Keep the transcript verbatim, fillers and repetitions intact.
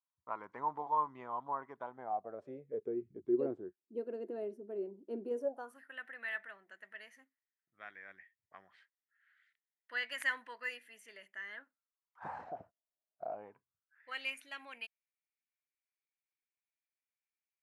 Dale, tengo un poco de miedo, vamos a ver qué tal me va, pero sí, estoy, estoy por Yo, hacer. yo creo que te va a ir súper bien. Empiezo entonces con la primera pregunta, ¿te parece? Dale, dale, vamos. Puede que sea un poco difícil esta, ¿eh? A ver. ¿Cuál es la moneda?